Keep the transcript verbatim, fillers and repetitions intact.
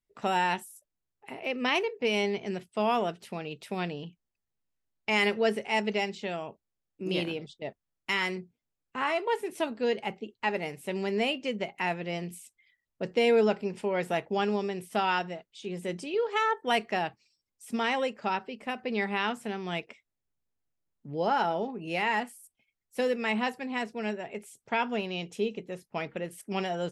class. It might have been in the fall of twenty twenty, and it was evidential mediumship. Yeah. And I wasn't so good at the evidence. And when they did the evidence, what they were looking for is like one woman saw that she said, do you have like a smiley coffee cup in your house? And I'm like, whoa, yes. So that my husband has one of the, it's probably an antique at this point, but it's one of those